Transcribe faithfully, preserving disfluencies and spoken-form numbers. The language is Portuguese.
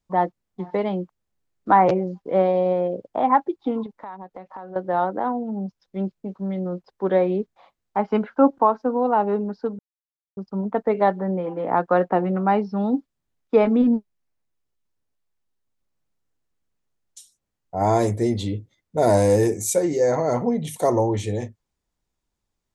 cidades diferentes. Mas é, é rapidinho de carro até a casa dela, dá uns vinte e cinco minutos por aí. Aí sempre que eu posso, eu vou lá ver meu sobrinho. Eu sou muito apegada nele. Agora tá vindo mais um, que é menino. Ah, entendi. Não, é isso aí, é, é ruim de ficar longe, né?